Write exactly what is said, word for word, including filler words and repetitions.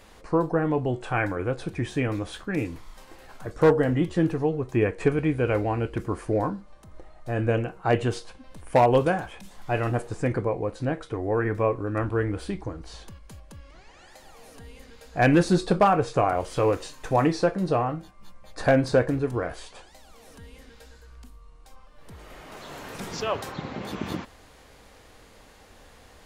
programmable timer. That's what you see on the screen. I programmed each interval with the activity that I wanted to perform, and then I just follow that. I don't have to think about what's next or worry about remembering the sequence. And this is Tabata style, so it's twenty seconds on, ten seconds of rest. So,